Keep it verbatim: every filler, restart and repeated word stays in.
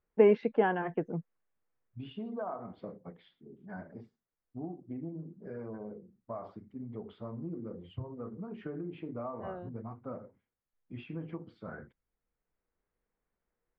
Değişik yani herkesin. Bir şey daha anımsatmak istiyorum. Yani bu benim e, bahsettiğim doksanlı yılların sonlarında şöyle bir şey daha vardı. Evet. Ben hatta eşime çok ısrar ettim.